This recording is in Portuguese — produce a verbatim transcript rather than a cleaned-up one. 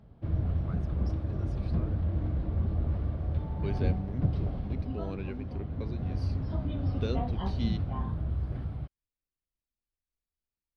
Rapaz, com certeza essa história. Pois é, muito, muito bom Hora de Aventura por causa disso. Tanto que